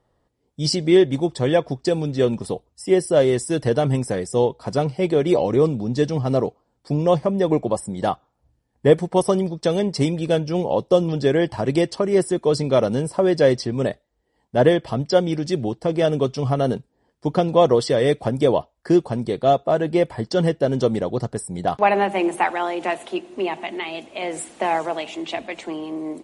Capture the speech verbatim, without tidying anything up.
이십이일 미국 전략국제문제연구소 씨 에스 아이 에스 대담 행사에서 가장 해결이 어려운 문제 중 하나로 북러 협력을 꼽았습니다. 레프퍼 선임국장은 재임 기간 중 어떤 문제를 다르게 처리했을 것인가라는 사회자의 질문에 나를 밤잠 이루지 못하게 하는 것 중 하나는 북한과 러시아의 관계와 그 관계가 빠르게 발전했다는 점이라고 답했습니다. One of the things that really does keep me up at night is the relationship between